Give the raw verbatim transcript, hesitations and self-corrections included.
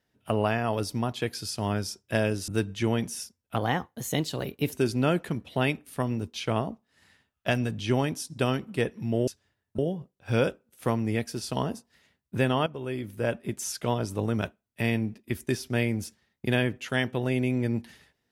allow as much exercise as the joints allow, essentially. If there's no complaint from the child and the joints don't get more, more hurt from the exercise, then I believe that it's sky's the limit. And if this means, you know, trampolining and